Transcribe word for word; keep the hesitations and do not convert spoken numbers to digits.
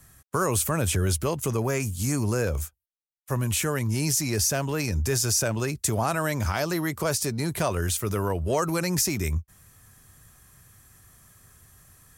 Burrow's furniture is built for the way you live. From ensuring easy assembly and disassembly to honoring highly requested new colors for their award-winning seating,